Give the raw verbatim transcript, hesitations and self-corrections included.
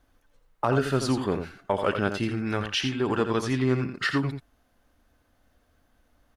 Alle Versuche, auch Alternativen nach Chile oder Brasilien, schlugen